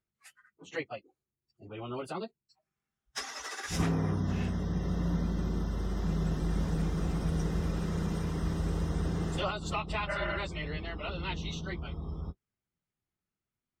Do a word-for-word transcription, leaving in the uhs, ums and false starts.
Straight pipe. Anybody want to know what it sounds like? Still has the stock caps and the resonator in there, but other than that, she's straight pipe.